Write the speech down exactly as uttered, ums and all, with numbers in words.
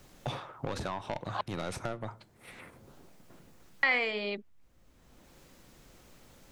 我想好了，你来猜吧。在